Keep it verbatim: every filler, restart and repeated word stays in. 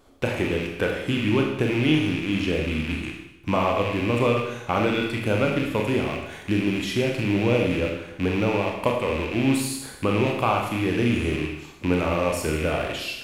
تحت الترحيب والتنويه الإيجابي به، مع بغض النظر عن الارتكابات الفظيعة للميليشيات الموالية من نوع قطع رؤوس من وقع في يديهم من عناصر داعش.